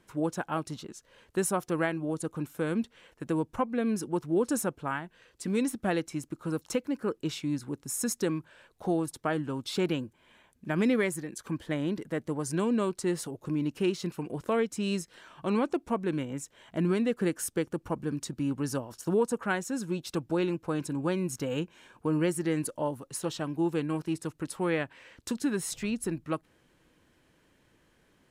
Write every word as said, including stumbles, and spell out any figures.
water outages. This after Rand Water confirmed that there were problems with water supply to municipalities because of technical issues with the system caused by load shedding. Now, many residents complained that there was no notice or communication from authorities on what the problem is and when they could expect the problem to be resolved. The water crisis reached a boiling point on Wednesday when residents of Soshanguve, northeast of Pretoria, took to the streets and blocked